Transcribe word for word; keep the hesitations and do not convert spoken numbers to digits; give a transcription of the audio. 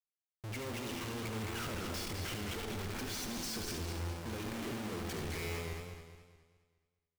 Georgia's Broadway credits include In a Distant City, Lady in Waiting.